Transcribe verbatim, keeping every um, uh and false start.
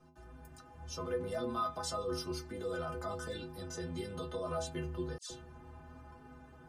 Sobre mi alma ha pasado el suspiro del arcángel encendiendo todas las virtudes.